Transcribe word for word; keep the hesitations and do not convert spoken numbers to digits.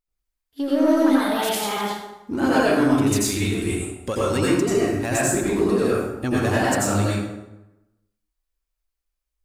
You ruined my life, Dad. Not everyone gets B two B, but LinkedIn has the people to do it, and with that, Sonny,